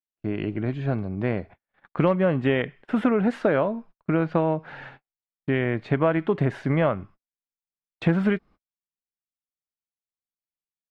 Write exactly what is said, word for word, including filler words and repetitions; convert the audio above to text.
얘기를 해주셨는데, 그러면 이제 수술을 했어요. 그래서 이제 재발이 또 됐으면 재수술이